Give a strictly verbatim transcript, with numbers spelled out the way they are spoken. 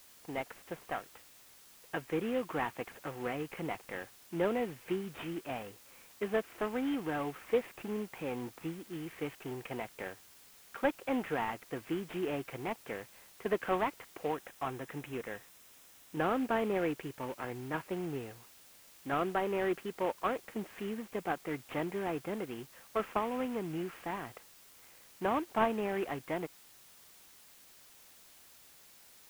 next to start. A video graphics array connector, known as V G A, is a three-row fifteen pin D E fifteen connector. Click and drag the V G A connector to the correct port on the computer. Non-binary people are nothing new. Non-binary people aren't confused about their gender identity or following a new fad. Non-binary identity